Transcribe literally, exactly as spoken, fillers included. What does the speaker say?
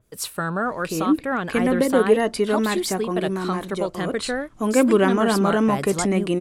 It's firmer or softer on either side, helps you sleep at a comfortable temperature. Sleep Number Smart Beds let you